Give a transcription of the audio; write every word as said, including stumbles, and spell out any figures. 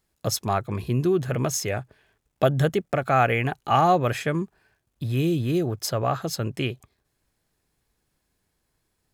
अस्माकं हिन्दूधर्मस्य पद्धतिप्रकारेण आवर्षं ये ये उत्सवाः सन्ति